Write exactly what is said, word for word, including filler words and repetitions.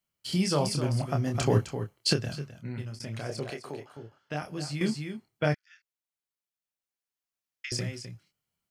he's also he's been also a mentor, mentor to them, to them. Mm-hmm. You know, saying, guys, okay, cool. cool. That was that you. Was you. Back then. Amazing. Amazing.